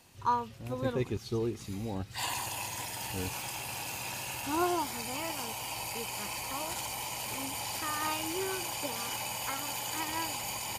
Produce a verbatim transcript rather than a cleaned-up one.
Uh, the I think they could still eat some more. Here. Oh, they're like eat the whole entire